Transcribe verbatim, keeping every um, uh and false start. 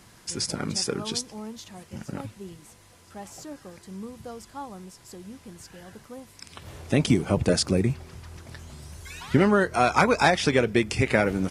this time instead of just orange targets like these. Press circle to move those columns so you can scale the cliff. Thank you, help desk lady. You remember, uh, I, w I actually got a big kick out of it in the